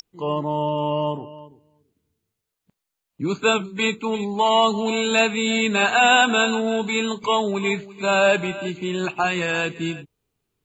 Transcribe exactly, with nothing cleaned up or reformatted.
قرار. يثبت الله الذين آمنوا بالقول الثابت في الحياة